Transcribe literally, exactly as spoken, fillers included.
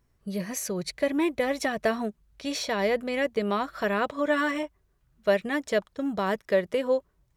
यह सोच कर मैं डर जाता हूँ कि शायद मेरा दिमाग खराब हो रहा है, वरना जब तुम बात करते हो